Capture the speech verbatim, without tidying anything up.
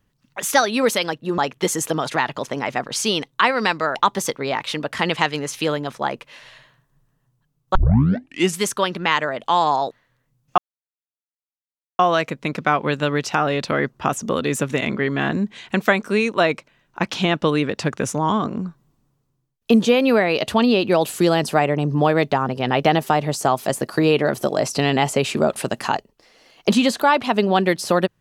Stella, you were saying, like, you like, this is the most radical thing I've ever seen. I remember opposite reaction, but kind of having this feeling of, like, is this going to matter at all? All I could think about were the retaliatory possibilities of the angry men. And frankly, like, I can't believe it took this long. In January, a twenty-eight-year-old freelance writer named Moira Donegan identified herself as the creator of the list in an essay she wrote for The Cut. And she described having wondered sort of